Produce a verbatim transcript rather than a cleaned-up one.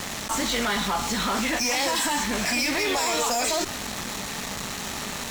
sausage in my hot dog. Yes. Can you be my sausage?